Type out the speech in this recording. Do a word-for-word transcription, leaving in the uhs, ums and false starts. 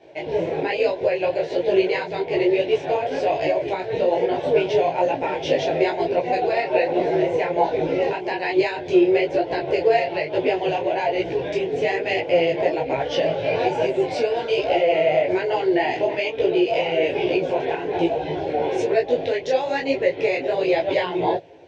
Ma io quello che ho sottolineato anche nel mio discorso e ho fatto un auspicio alla pace. Ci abbiamo troppe guerre, noi siamo attanagliati in mezzo a tante guerre, dobbiamo lavorare tutti insieme eh, per la pace, istituzioni eh, ma non con metodi eh, importanti, soprattutto i giovani, perché noi abbiamo